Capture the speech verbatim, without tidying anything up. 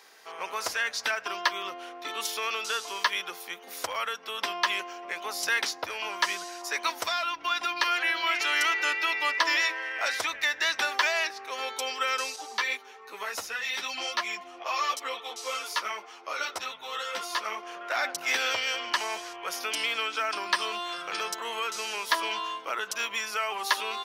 Não consegues estar tranquila, tiro o sono da tua vida. Fico fora todo dia, nem consegues ter uma vida. Sei que eu falo boi do money, mas eu tô contigo. Acho que é desta vez que eu vou comprar um cubico que vai sair do meu guido. Oh, preocupação, olha o teu coração, tá aqui na minha mão. Basta a mim, não já não durmo, ando a prova do meu sumo. Para de bizar o assunto.